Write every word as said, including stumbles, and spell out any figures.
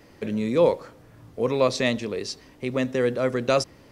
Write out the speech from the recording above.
To New York or to Los Angeles. He went there over a dozen